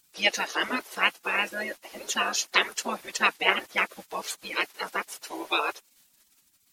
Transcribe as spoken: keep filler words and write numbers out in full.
Dieteramme-Zeitweise hinter Stammtorhüter Bernd Jakubowski als Ersatztorwart.